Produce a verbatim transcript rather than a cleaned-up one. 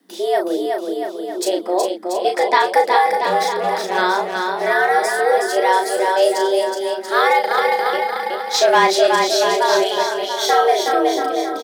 जेको एक ताकतवर राम राणा सूरजराव जी हार शिवाजी शामिल